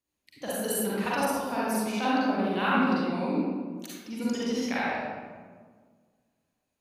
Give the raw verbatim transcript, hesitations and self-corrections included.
Das ist in 'nem katastrophalen Zustand, aber die Rahmenbedingungen, die sind richtig geil.